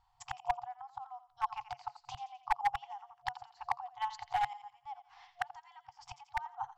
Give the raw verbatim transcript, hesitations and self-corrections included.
que encontrar no solo lo que te sostiene como vida, ¿no? Porque todo se convierte en algo que te da dinero, pero también lo que sostiene tu alma.